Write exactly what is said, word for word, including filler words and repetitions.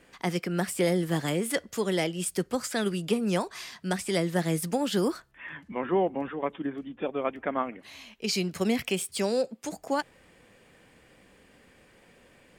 avec Martial Alvarez pour la liste Port-Saint-Louis gagnant. Martial Alvarez, bonjour. Bonjour, bonjour à tous les auditeurs de Radio Camargue. Et j'ai une première question. Pourquoi